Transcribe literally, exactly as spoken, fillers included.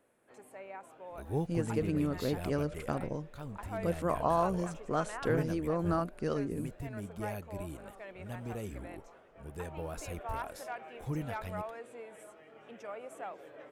He is giving you a great deal of trouble, but for all his bluster, he will not kill you. Enjoy yourself.